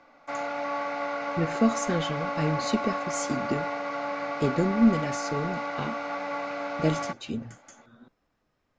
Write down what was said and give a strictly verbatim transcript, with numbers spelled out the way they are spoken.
Le fort Saint-Jean a une superficie de et domine la Saône à d'altitude.